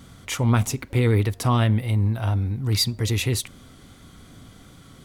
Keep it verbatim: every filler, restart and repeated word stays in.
traumatic period of time in um, recent British history.